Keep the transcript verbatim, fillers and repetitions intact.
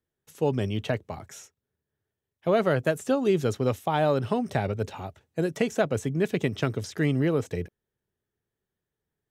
Full menu checkbox. However, that still leaves us with a File and Home tab at the top, and it takes up a significant chunk of screen real estate.